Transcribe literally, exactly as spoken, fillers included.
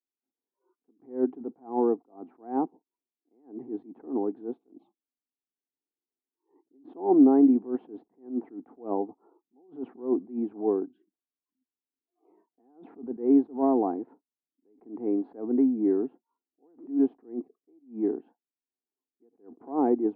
compared to the power of God's wrath and his eternal existence. In Psalm ninety, verses ten through twelve, Moses wrote these words, "As for the days of our life, they contain seventy years, or if due to strength, eighty years. Yet their pride is